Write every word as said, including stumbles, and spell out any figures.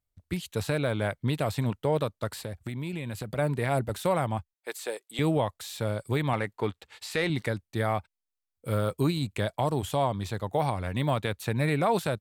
pihta sellele, mida sinult oodatakse või milline see brändi hääl peaks olema, et see jõuaks võimalikult selgelt ja õige arusaamisega kohale. Niimoodi, et see neli lauset